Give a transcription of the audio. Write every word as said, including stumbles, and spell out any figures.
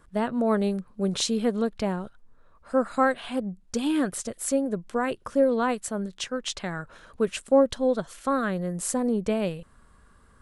That morning, when she had looked out, her heart had danced at seeing the bright, clear lights on the church tower, which foretold a fine and sunny day.